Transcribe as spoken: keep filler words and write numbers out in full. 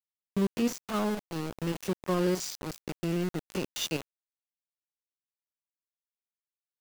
noticed how the metropolis was beginning to take shape.